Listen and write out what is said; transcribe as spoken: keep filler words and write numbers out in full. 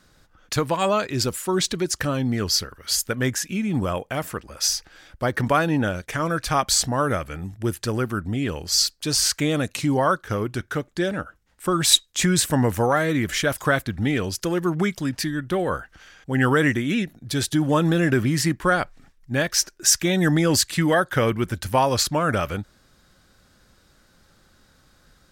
Tovala is a first-of-its-kind meal service that makes eating well effortless. By combining a countertop smart oven with delivered meals, just scan a Q R code to cook dinner. First, choose from a variety of chef-crafted meals delivered weekly to your door. When you're ready to eat, just do one minute of easy prep. Next, scan your meal's Q R code with the Tovala Smart Oven.